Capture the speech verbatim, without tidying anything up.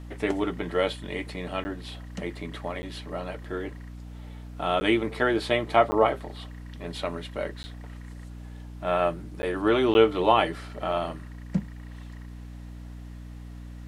if they would have been dressed in the eighteen hundreds, eighteen twenties, around that period. Uh, they even carry the same type of rifles in some respects. Um, they really lived a life. Um,